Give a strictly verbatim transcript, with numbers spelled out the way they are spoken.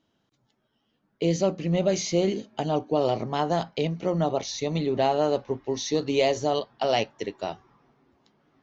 És el primer vaixell en el qual l'Armada empra una versió millorada de propulsió dièsel elèctrica.